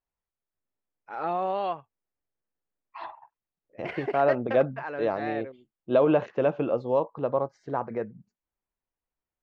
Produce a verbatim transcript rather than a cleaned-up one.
اه. يا اخي فعلا بجد انا مش يعني، عارف. لولا اختلاف الاذواق لبارت السلع بجد.